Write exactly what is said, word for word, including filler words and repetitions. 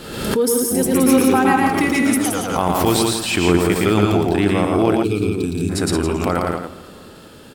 fost despre uzurparea puterii de stat. Am fost și voi fi împotriva oricărei tendințe de uzurparea